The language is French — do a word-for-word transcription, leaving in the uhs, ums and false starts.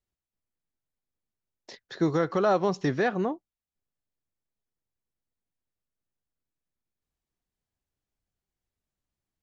Parce que Coca-Cola avant c'était vert, non?